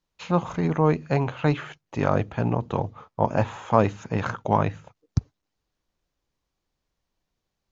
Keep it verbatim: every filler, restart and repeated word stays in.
Allwch chi roi enghreifftiau penodol o effaith eich gwaith